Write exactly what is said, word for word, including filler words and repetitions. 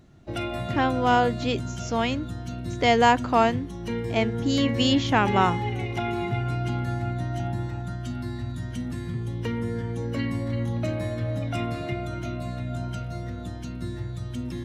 Kanwaljit Soin, Stella Kon, and P V Sharma.